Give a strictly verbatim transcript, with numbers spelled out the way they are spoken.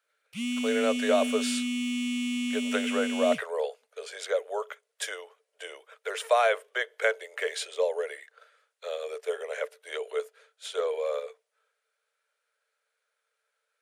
Cleaning out the office, getting things ready to rock and roll, because he's got work to do. There's five big pending cases already uh, that they're going to have to deal with. So, uh,